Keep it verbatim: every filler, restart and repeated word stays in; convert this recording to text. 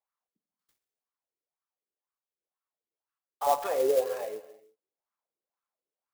哦，对对对。